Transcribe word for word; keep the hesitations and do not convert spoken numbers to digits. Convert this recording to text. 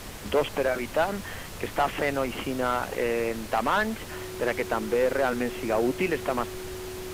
dos per habitant, que està fent oïcina en tamanys, per a que també realment siga útil. Estem